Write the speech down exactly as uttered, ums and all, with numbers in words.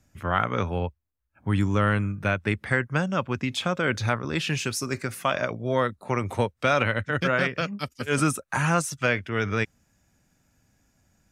rabbit hole where you learn that they paired men up with each other to have relationships so they could fight at war, quote unquote, better, right? There's this aspect where like